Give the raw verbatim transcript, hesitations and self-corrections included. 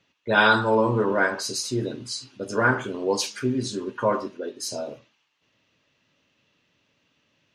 Gan no longer ranks students, but the ranking was previously recorded by the silo.